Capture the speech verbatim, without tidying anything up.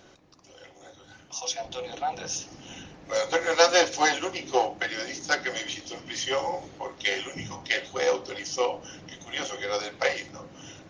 José Antonio Hernández. Bueno, Antonio Hernández fue el único periodista que me visitó en prisión, porque el único que el juez autorizó, que es curioso que era del país, ¿no?